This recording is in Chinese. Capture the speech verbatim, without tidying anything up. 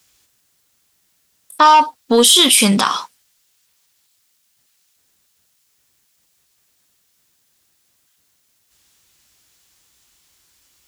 它不是群岛。